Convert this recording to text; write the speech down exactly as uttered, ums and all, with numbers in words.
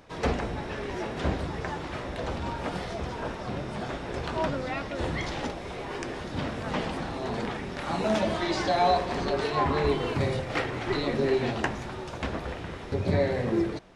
I'm going to freestyle because I didn't really prepare, didn't really prepare.